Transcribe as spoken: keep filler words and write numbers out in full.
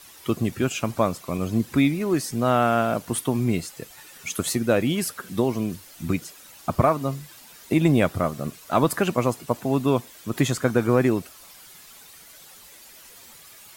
тот не пьет шампанского. Оно же не появилось на пустом месте, что всегда риск должен быть оправдан или не оправдан. А вот скажи, пожалуйста, по поводу... Вот ты сейчас, когда говорил...